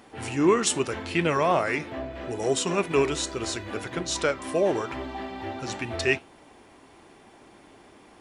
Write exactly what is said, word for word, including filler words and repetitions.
Viewers with a keener eye will also have noticed that a significant step forward has been taken.